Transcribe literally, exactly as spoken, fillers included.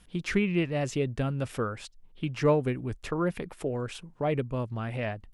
He treated it as he had done the first. He drove it with terrific force right above my head.